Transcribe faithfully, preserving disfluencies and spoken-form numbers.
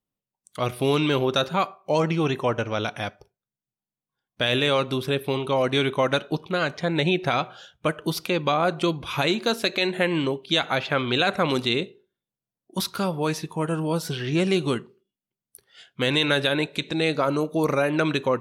और फ़ोन में होता था ऑडियो रिकॉर्डर वाला ऐप। पहले और दूसरे फ़ोन का ऑडियो रिकॉर्डर उतना अच्छा नहीं था, बट उसके बाद जो भाई का सेकेंड हैंड नोकिया आशा मिला था मुझे, उसका voice recorder was really good. मैंने न जाने कितने गानों को रैंडम रिकॉर्ड